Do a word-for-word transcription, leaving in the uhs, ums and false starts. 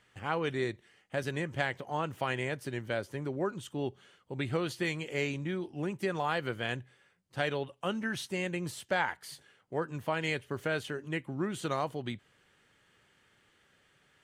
how it, it has an impact on finance and investing. The Wharton School will be hosting a new LinkedIn Live event titled Understanding SPACs. Wharton finance professor Nick Rusinoff will be